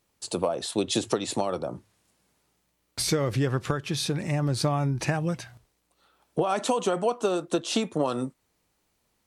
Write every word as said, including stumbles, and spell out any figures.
device, which is pretty smart of them. So have you ever purchased an Amazon tablet? Well, I told you, I bought the, the cheap one